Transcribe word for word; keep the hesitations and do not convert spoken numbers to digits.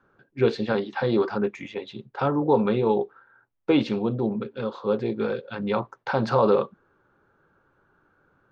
热成像仪，它也有它的局限性。它如果没有背景温度，没呃和这个呃你要探照的